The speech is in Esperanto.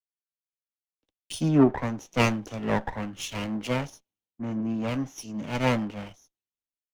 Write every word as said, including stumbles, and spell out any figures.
Kiu konstante lokon ŝanĝas, neniam sin aranĝas.